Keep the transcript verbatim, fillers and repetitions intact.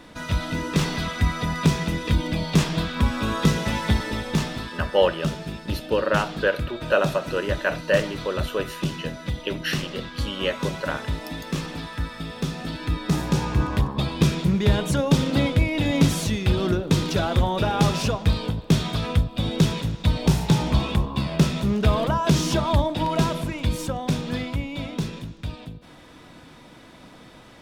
Napoleon disporrà per tutta la fattoria cartelli con la sua effigie e uccide chi gli è contrario. Bientôt minuit sur le cadran d'argent. Dans la chambre où la fille s'ennuie.